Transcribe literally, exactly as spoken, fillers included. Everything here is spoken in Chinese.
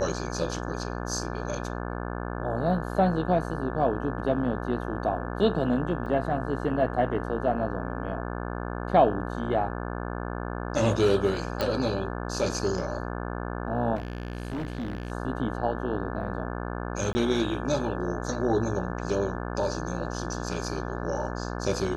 一些三十块钱一次的那种。哦，那三十块、四十块我就比较没有接触到，这可能就比较像是现在台北车站那种有没有跳舞机啊？啊，对对对，还有那种赛车啊。哦，实体实体操作的那一种。哎，对对，那种我看过那种比较大型那种实体赛车的话，赛车有